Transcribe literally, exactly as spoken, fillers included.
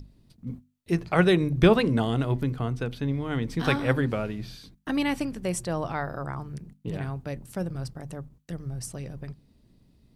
It, are they building non-open concepts anymore? I mean, it seems like um, everybody's. I mean, I think that they still are around, yeah. you know, but for the most part, they're they're mostly open.